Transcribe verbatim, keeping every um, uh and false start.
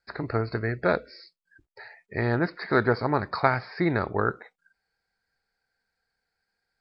It's composed of eight bits. And this particular address, I'm on a Class C network.